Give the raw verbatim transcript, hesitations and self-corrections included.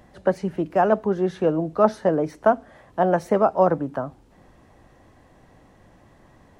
especificar la posició d'un cos celeste en la seva òrbita.